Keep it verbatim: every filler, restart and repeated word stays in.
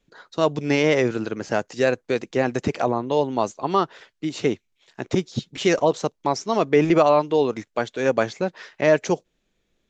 Sonra bu neye evrilir mesela? Ticaret böyle genelde tek alanda olmaz ama bir şey, yani tek bir şey alıp satmazsın ama belli bir alanda olur, ilk başta öyle başlar. Eğer çok